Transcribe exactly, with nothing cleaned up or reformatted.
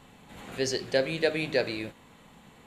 Visit w w w